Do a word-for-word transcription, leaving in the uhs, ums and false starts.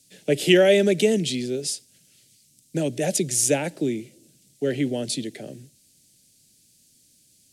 Like, here I am again, Jesus. No, that's exactly where he wants you to come.